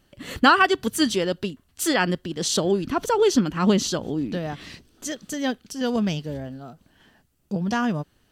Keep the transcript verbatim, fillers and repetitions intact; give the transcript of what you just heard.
然后他就不自觉的比自然的比的手语，他不知道为什么他会手语。对啊，这这就这就问每一个人了，我们大家有没有